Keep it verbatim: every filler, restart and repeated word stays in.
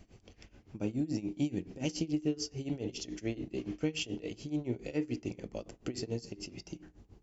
By using even patchy details, he managed to create the impression that he knew everything about the prisoner's activity.